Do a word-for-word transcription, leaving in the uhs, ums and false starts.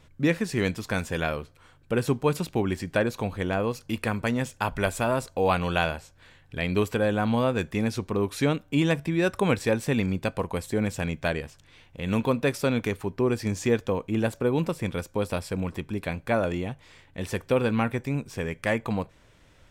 Viajes y eventos cancelados, presupuestos publicitarios congelados y campañas aplazadas o anuladas. La industria de la moda detiene su producción y la actividad comercial se limita por cuestiones sanitarias. En un contexto en el que el futuro es incierto y las preguntas sin respuestas se multiplican cada día, el sector del marketing se decae como